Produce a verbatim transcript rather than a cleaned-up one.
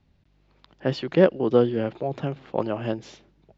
as you get older you have more time on your hands